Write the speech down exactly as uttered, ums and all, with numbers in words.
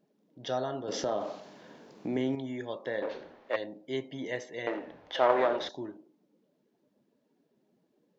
Jalan Besar, Meng Yew Hotel, and A P S N Chaoyang School.